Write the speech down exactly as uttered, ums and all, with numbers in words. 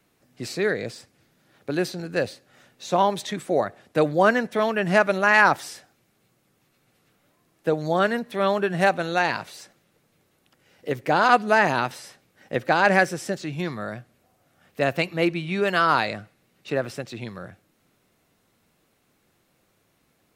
He's serious. But listen to this. Psalms two four. The one enthroned in heaven laughs. The one enthroned in heaven laughs. If God laughs, if God has a sense of humor, then I think maybe you and I should have a sense of humor.